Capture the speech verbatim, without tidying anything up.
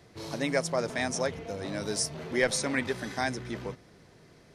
I think that's why the fans like it, though. You know, there's, we have so many different kinds of people.